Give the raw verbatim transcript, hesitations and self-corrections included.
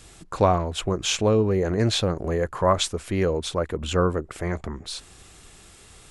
clouds went slowly and insolently across the fields like observant phantoms.